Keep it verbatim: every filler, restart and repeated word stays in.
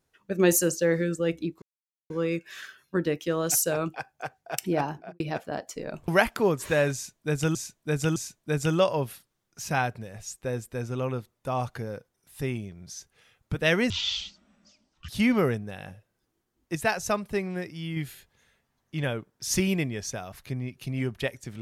with my sister, who's like equally ridiculous. So yeah, we have that too. Records, there's there's a there's a there's a lot of sadness. There's there's a lot of darker themes, but there is humor in there. Is that something that you've, you know, seen in yourself? Can you can you objectively